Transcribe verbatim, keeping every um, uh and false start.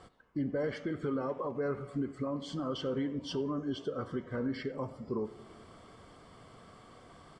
Ein Beispiel für laubabwerfende Pflanzen aus ariden Zonen ist der afrikanische Affenbrot.